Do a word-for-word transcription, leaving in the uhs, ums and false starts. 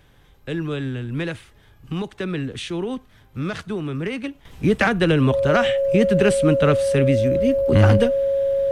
الملف مكتمل الشروط، مخدوم مريقل، يتعدل المقترح، يتدرس من طرف السيرفيس جوريديك ويتعدى